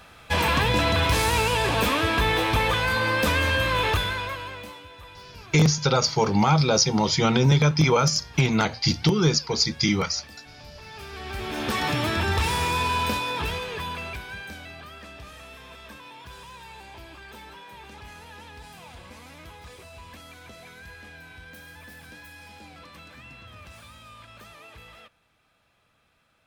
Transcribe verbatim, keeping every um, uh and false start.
Es transformar las emociones negativas en actitudes positivas.